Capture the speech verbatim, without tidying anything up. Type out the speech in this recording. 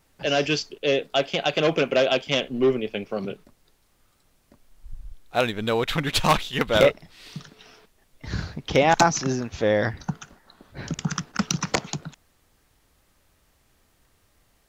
and I just it, I can't I can open it, but I, I can't move anything from it. I don't even know which one you're talking about. Chaos isn't fair.